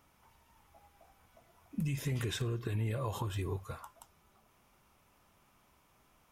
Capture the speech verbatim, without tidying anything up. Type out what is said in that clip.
Dicen que solo tenía ojos y boca.